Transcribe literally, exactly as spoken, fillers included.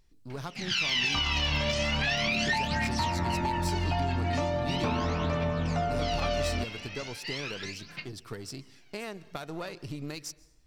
How can you call me? Because it's me simply doing what you, you do. The hypocrisy of it, the double standard of it is, is crazy. And, by the way, he makes